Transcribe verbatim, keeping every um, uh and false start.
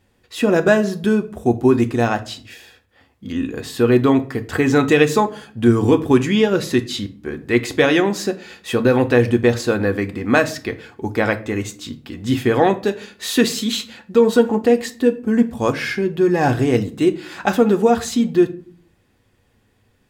sur la base de propos déclaratifs. Il serait donc très intéressant de reproduire ce type d'expérience sur davantage de personnes avec des masques aux caractéristiques différentes, ceci dans un contexte plus proche de la réalité, afin de voir si de